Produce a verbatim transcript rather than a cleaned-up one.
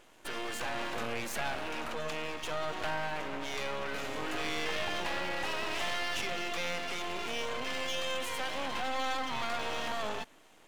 Dù rằng thời gian không cho ta nhiều lưu luyến, chuyện về tình yêu như sắc hoa mang màu.